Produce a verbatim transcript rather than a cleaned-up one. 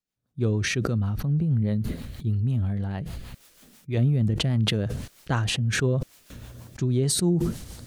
有十个麻风病人迎面而来，远远地站着，大声说：主耶稣，